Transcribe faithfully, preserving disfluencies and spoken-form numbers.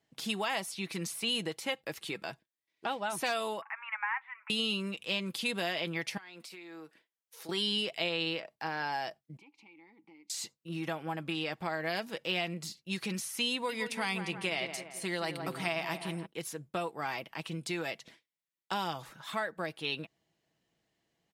Key West, you can see the tip of Cuba. Oh, wow. So, I mean, imagine being in Cuba and you're trying to flee a uh, dictator that you don't want to be a part of, and you can see where you're trying, you're trying to get. get. So you're like, like okay, okay, I can, it's a boat ride. I can do it. Oh, heartbreaking.